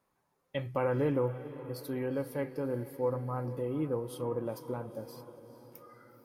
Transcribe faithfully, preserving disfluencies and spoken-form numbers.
En paralelo, estudió el efecto del formaldehído sobre las plantas.